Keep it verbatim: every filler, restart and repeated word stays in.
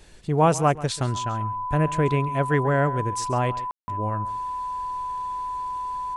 He was like the sunshine, penetrating everywhere with its light and warmth.